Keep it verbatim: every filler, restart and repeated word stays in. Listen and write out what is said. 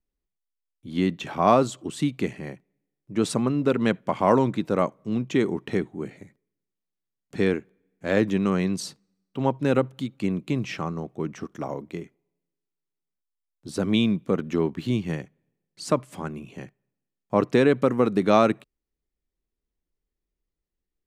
یہ جہاز اسی کے ہیں جو سمندر میں پہاڑوں کی طرح اونچے اٹھے ہوئے ہیں۔ پھر اے جن و انس، تم اپنے رب کی کن کن شانوں کو جھٹلاؤ گے؟ زمین پر جو بھی ہیں سب فانی ہیں، اور تیرے پروردگار